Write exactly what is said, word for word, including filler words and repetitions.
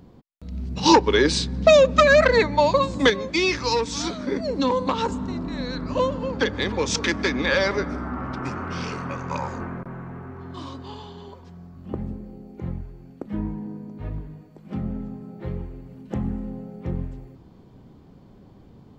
Pobres. ¡Paupérrimos! ¡Mendigos! No más dinero. Tenemos que tener dinero.